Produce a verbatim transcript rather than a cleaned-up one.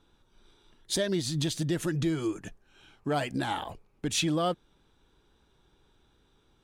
Sammy's just a different dude right now. But she loved